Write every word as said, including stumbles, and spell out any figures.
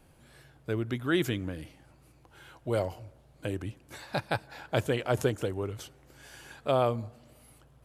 They would be grieving me. Well, maybe. I think I think they would have. Um,